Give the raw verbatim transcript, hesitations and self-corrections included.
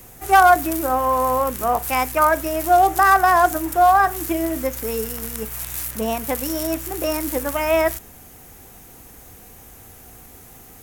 Georgie Road, walk at Georgie Road, my love, I'm going to the sea. Been to the east and been to the west.